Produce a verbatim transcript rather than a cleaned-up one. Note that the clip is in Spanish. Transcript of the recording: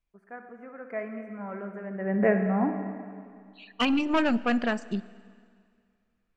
Buscar, pues yo creo que ahí mismo los deben de vender, ¿no? Ahí mismo lo encuentras y